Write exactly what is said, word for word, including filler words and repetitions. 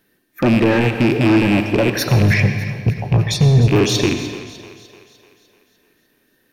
From there, he earned an athletic scholarship at Clarkson University.